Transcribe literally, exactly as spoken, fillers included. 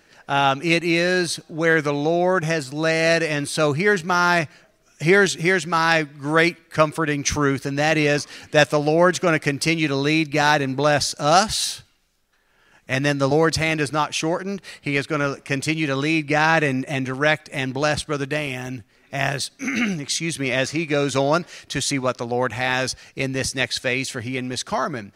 Um, it is where the Lord has led. And so here's my here's here's my great comforting truth, and that is that the Lord's going to continue to lead, guide, and bless us. And then the Lord's hand is not shortened. He is going to continue to lead, guide, and, and direct and bless Brother Dan as, excuse me, as he goes on to see what the Lord has in this next phase for he and Miss Carmen.